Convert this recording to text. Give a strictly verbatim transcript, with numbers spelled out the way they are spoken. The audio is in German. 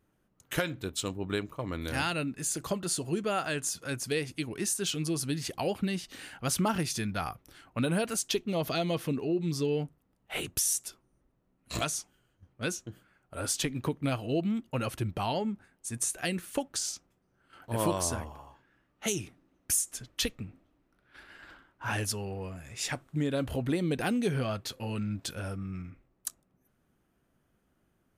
könnte zum Problem kommen. Ja, ja dann ist, kommt es so rüber, als, als wäre ich egoistisch und so, das will ich auch nicht. Was mache ich denn da? Und dann hört das Chicken auf einmal von oben so, hey, pst. Was? Was? Und das Chicken guckt nach oben und auf dem Baum sitzt ein Fuchs. Der oh. Fuchs sagt, hey, pst, Chicken. Also, ich habe mir dein Problem mit angehört und ähm,